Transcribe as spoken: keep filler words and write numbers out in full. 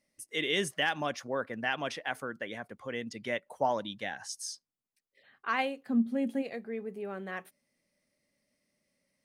it is that much work and that much effort that you have to put in to get quality guests. I completely agree with you on that.